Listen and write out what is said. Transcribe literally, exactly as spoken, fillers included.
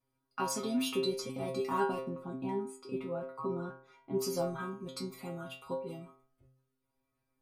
Außerdem studierte er die Arbeiten von Ernst Eduard Kummer im Zusammenhang mit dem Fermat-Problem.